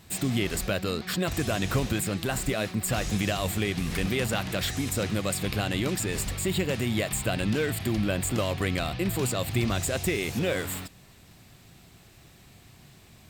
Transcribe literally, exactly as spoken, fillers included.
Du jedes Battle. Schnapp dir deine Kumpels und lass die alten Zeiten wieder aufleben. Denn wer sagt, dass Spielzeug nur was für kleine Jungs ist? Sichere dir jetzt deinen Nerf Doomlands Lawbringer. Infos auf d max punkt a t. Nerf.